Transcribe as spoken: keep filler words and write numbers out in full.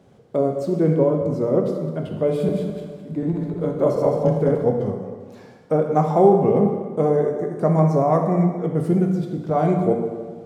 äh, zu den Leuten selbst und entsprechend ging äh, das auch mit der Gruppe. Äh, nach Haube, äh, kann man sagen, befindet sich die Kleingruppe